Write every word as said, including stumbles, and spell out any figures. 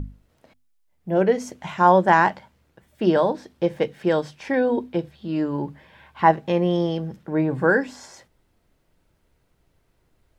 Notice how that feels, if it feels true, if you have any reverse